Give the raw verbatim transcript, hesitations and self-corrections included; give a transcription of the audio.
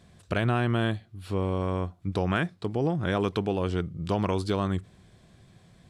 v prenájme v dome to bolo, hej, ale to bolo, že dom rozdelený